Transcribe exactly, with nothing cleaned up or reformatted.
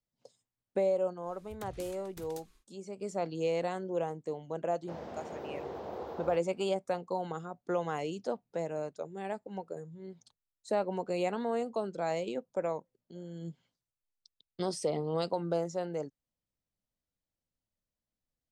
pero Norma y Mateo yo quise que salieran durante un buen rato y nunca salieron. Me parece que ya están como más aplomaditos, pero de todas maneras como que, mm, o sea, como que ya no me voy en contra de ellos, pero mm, no sé, no me convencen del